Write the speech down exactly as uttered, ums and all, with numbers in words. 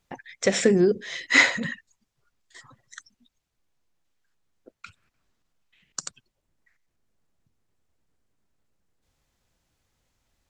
จะซื้อ